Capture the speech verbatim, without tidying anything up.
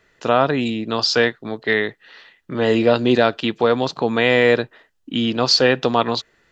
entrar y no sé, como que me digas, mira, aquí podemos comer y no sé, tomarnos